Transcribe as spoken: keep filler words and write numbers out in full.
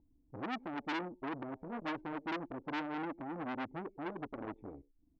Recycling એ બાટલી recycling પ્રક્રિયાઓની કામગીરીથી અલગ પડે છે.